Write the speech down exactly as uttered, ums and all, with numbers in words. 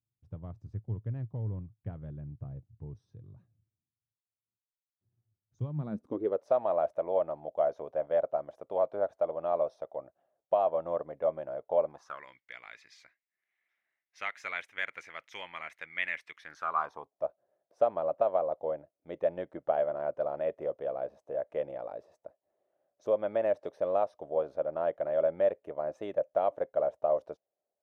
Sitä vastasi kulkeneen koulun kävellen tai bussilla. Suomalaiset kokivat samanlaista luonnonmukaisuuteen vertaamista tuhatyhdeksänsataaluvun alussa, kun Paavo Nurmi dominoi kolmessa olympialaisissa. Saksalaiset vertasivat suomalaisten menestyksen salaisuutta samalla tavalla kuin miten nykypäivänä ajatellaan etiopialaisista ja kenialaisista. Suomen menestyksen lasku vuosisadan aikana ei ole merkki vain siitä, että afrikkalaistaustaisista